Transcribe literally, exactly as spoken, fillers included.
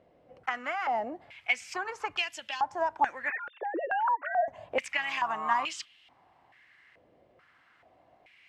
And then, as soon as it gets about to that point, we're going to, it's going to have a nice